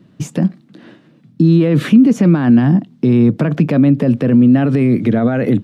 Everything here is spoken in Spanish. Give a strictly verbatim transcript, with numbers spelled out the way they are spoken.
Y el fin de semana, eh, prácticamente al terminar de grabar el